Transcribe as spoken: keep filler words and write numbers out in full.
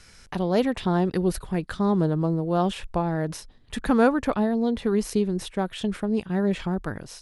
At a later time, it was quite common among the Welsh bards to come over to Ireland to receive instruction from the Irish harpers.